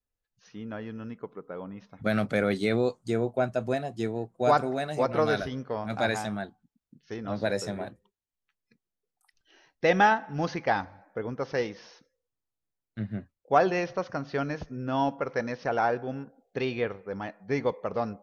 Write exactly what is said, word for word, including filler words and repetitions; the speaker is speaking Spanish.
Sí, no hay un único protagonista. Bueno, pero llevo, llevo ¿cuántas buenas? Llevo cuatro, cuatro buenas y cuatro una de mala. cinco. Me parece Ajá. mal. Sí, no, me parece mal. Tema, música. Pregunta seis. Uh-huh. ¿Cuál de estas canciones no pertenece al álbum Trigger de Ma- digo, perdón,